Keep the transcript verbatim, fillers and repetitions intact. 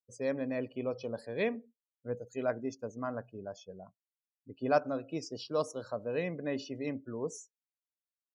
תסיים לנהל קהילות של אחרים, ותתחיל להקדיש את הזמן לקהילה שלה. בקהילת נרקיס יש שלושה עשר חברים, בני שבעים פלוס,